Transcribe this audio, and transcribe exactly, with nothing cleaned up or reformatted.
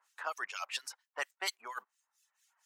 coverage options that fit your